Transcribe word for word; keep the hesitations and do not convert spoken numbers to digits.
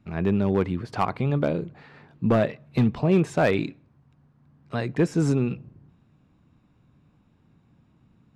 I didn't know what he was talking about. But in plain sight, like, this isn't